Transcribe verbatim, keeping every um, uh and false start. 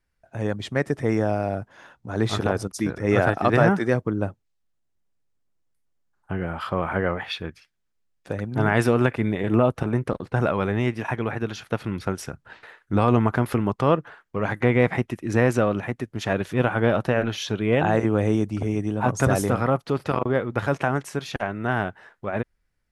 هي مش ماتت هي، معلش قطعت لحظة نسيت، هي قطعت قطعت ايديها. ايديها كلها. حاجة خو... حاجة وحشة دي. انا فاهمني. عايز اقول لك ان اللقطة اللي انت قلتها الاولانية دي الحاجة الوحيدة اللي شفتها في المسلسل، اللي هو لما كان في المطار وراح جاي جايب حتة ازازة ولا حتة مش عارف ايه، راح جاي قاطع له الشريان. ايوه هي دي هي دي اللي انا حتى قصدي انا عليها. استغربت قلت هو جاي، ودخلت عملت سيرش عنها وعرفت